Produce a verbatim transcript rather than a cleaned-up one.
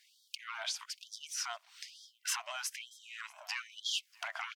являешься в экспедиции, с одной стороны, делаешь прекрасную